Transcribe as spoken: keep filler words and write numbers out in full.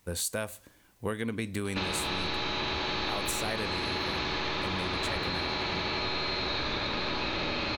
the stuff we're going to be doing this week outside of the event and maybe checking out.